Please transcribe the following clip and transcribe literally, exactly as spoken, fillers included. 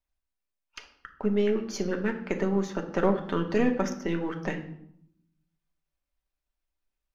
Kui me jõudsime mäkke tõusvate rohtunud rööbaste juurde,